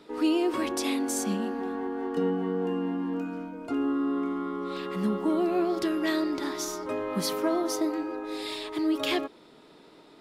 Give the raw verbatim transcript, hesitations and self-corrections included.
We were dancing, and the world around us was frozen, and we kept